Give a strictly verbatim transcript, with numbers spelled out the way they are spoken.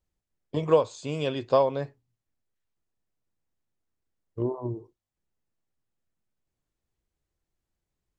Bem grossinha ali e tal, né? Uh.